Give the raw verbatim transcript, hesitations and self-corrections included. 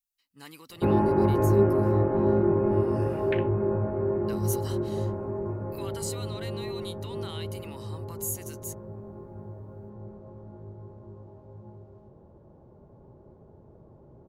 何事にも粘り強く。ああ、そうだ。私はのれんのようにどんな相手にも反発せずつ。